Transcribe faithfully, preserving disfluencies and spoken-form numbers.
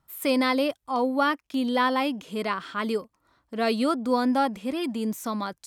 सेनाले औवा किल्लालाई घेरा हाल्यो र यो द्वन्द्व धेरै दिनसम्म